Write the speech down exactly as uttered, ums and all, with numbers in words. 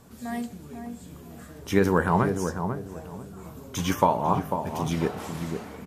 Nine. Nine. Did you guys wear helmets? Did you guys wear helmets? Did you fall off? Did you, fall off? Did you get? Did you get?